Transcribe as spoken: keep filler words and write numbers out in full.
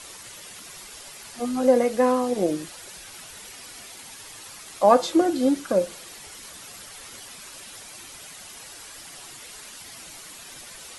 Olha, legal. Ótima dica.